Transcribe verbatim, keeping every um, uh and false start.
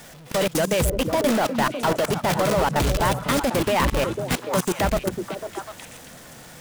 Por islotes, dictar en Docta, autopista Córdoba-Carlos Paz, antes del peaje. Consulta por